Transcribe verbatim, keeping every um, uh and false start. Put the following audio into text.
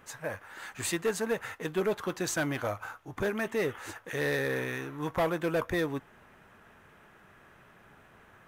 Je suis désolé. Et de l'autre côté, Samira, vous permettez, euh, vous parlez de la paix, vous